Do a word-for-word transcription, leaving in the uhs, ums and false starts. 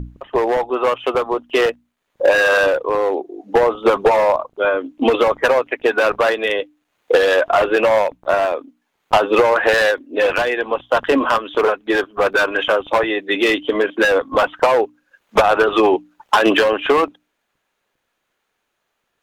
واگذار شده بود که باز با مذاکراتی که در بین از اینا از راه غیر مستقیم هم صورت گرفت و در نشست‌های دیگه‌ای که مثل مسکو بعد از او انجام شد،